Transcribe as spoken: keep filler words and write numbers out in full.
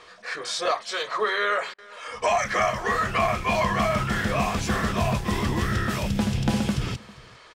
'cause acting queer, I can't remember any answer that